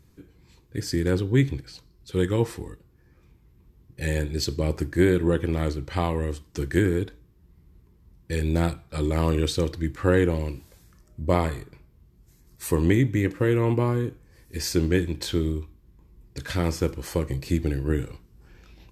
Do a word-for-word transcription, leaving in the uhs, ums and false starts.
They see it as a weakness, so they go for it. And it's about the good, recognizing the power of the good and not allowing yourself to be preyed on by it. For me, being preyed on by it is submitting to the concept of fucking keeping it real.